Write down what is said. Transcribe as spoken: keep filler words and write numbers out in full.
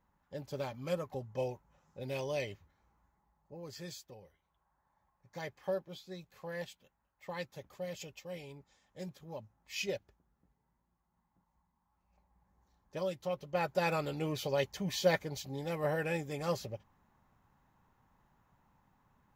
into that medical boat in L A. What was his story? The guy purposely crashed, tried to crash a train into a ship. They only talked about that on the news for like two seconds, and you never heard anything else about it.